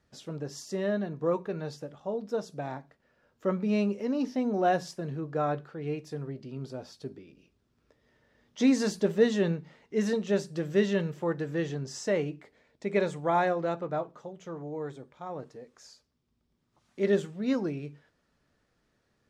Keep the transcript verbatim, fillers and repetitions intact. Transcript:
from the sin and brokenness that holds us back from being anything less than who God creates and redeems us to be. Jesus' division isn't just division for division's sake to get us riled up about culture wars or politics. It is really